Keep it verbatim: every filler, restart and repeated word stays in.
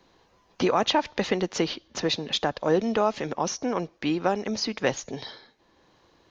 Die Ortschaft befindet sich zwischen Stadt Oldendorf im Osten und Bevern im Südwesten.